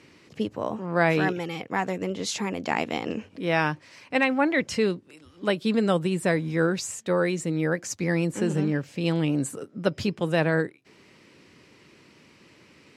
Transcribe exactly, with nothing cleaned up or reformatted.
people right. for a minute rather than just trying to dive in. Yeah. And I wonder, too, like, even though these are your stories and your experiences mm-hmm. and your feelings, the people that are